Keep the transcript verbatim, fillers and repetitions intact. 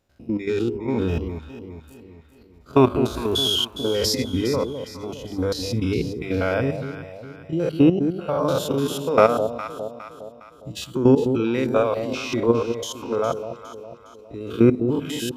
Campus U S B, U S B, e aqui fala sobre escolar. Estou legal, chegou a escolar.